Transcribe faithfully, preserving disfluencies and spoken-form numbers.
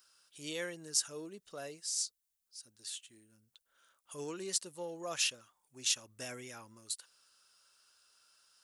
"Here in this holy place," said the student, "holiest of all Russia, we shall bury our most